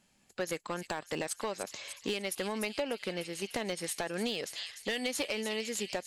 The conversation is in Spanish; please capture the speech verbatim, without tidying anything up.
pues de contarte las cosas, y en este momento lo que necesitan es estar unidos. No nece- él no necesita